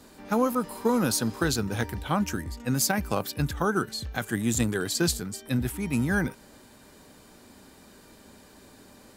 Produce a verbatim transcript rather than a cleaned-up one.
However, Cronus imprisoned the Hecatontries and the Cyclops in Tartarus after using their assistance in defeating Uranus.